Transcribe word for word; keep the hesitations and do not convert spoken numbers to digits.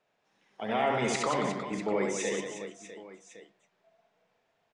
An army is coming, his voice said.